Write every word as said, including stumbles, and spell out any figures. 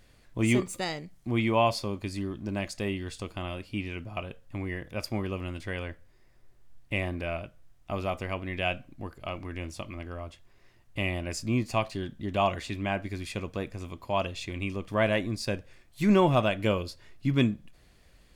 well, you, since then. Well, you also, because you the next day you were still kind of heated about it, and we were that's when we were living in the trailer, and uh, I was out there helping your dad work. Uh, we were doing something in the garage, and I said, "You need to talk to your, your daughter. She's mad because we showed up late because of a quad issue." And he looked right at you and said, "You know how that goes. You've been